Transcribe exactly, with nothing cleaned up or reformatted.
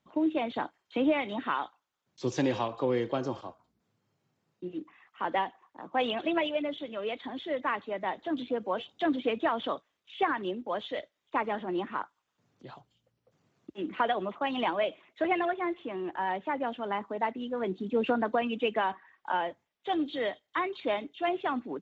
龚先生，陈先生您好。主持人你好，各位观众好。嗯，好的，呃，欢迎。另外一位呢是纽约城市大学的政治学博士、政治学教授夏明博士，夏教授您好。你好。嗯，好的，我们欢迎两位。首先呢，我想请呃夏教授来回答第一个问题，就是说呢，关于这个呃政治安全专项组